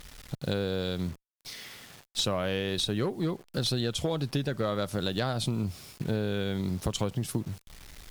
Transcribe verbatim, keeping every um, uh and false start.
Øh, så, øh, så jo, jo. Altså, jeg tror, det er det, der gør i hvert fald, at jeg er sådan øh, fortrøstningsfuld.